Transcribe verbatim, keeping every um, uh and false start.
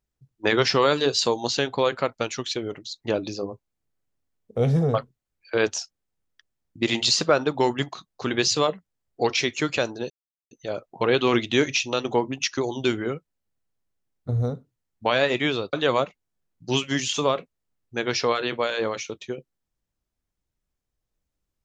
Mega Şövalye savunması en kolay kart. Ben çok seviyorum geldiği zaman. Öyle mi? Bak, evet. Birincisi bende Goblin ku- kulübesi var. O çekiyor kendini. Ya oraya doğru gidiyor. İçinden de Goblin çıkıyor. Onu dövüyor. Aha. Bayağı eriyor zaten. Şövalye var. Buz büyücüsü var. Mega Şövalyeyi bayağı yavaşlatıyor.